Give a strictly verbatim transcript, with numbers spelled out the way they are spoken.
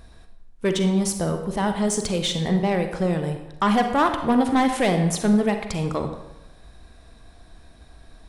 Virginia spoke without hesitation and very clearly. "I have brought one of my friends from the rectangle."